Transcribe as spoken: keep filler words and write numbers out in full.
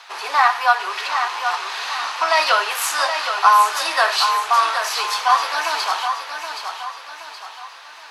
进来不要溜之呀，不要溜之呀。后来有一次，哦，记得是八岁，七八岁刚上小学。